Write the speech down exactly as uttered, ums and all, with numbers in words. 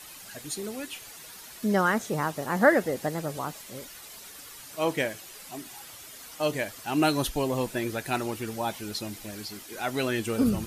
Have you seen The Witch? No, I actually haven't. I heard of it, but never watched it. Okay. I'm, okay. I'm not going to spoil the whole thing because I kind of want you to watch it at some point. It's a, I really enjoy the film.